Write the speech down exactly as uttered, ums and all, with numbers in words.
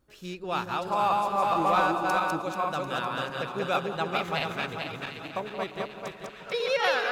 พีกว่าครับชอบชอบดูว่ากูก็ชอบดำน้ำแต่กูแบบดำไม่แข็งต้องไป